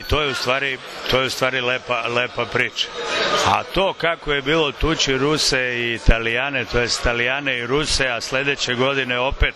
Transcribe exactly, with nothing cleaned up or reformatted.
To je u stvari, to je u stvari lepa, lepa priča. A to kako je bilo tući Ruse i Italijane, to je Italijane i Ruse, a sledeće godine opet